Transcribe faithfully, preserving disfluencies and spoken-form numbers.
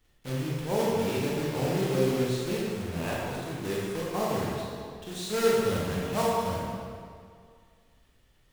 And he told me that the only way to escape from that was to live for others, to serve them and help them.